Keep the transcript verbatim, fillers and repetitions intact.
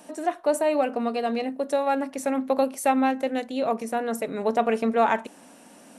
otras cosas, igual como que también escucho bandas que son un poco quizás más alternativas, o quizás, no sé, me gusta, por ejemplo, Arctic